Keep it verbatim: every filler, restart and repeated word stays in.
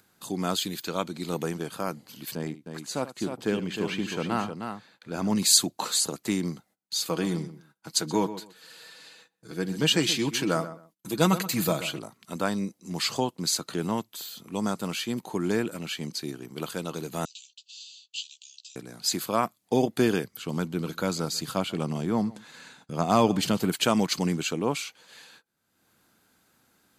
ומאז שנפטרה בגיל ארבעים ואחת, לפני קצת יותר מ-שלושים שנה, להמון עיסוק, סרטים, ספרים, הצגות, ונדמה שהאישיות שלה, וגם הכתיבה שלה, עדיין מושכות, מסקרנות, לא מעט אנשים, כולל אנשים צעירים, ולכן הרלוונטיות אליה. ספרה אור פרא, שעומד במרכז השיחה שלנו היום, ראה אור בשנת אלף תשע מאות שמונים ושלוש,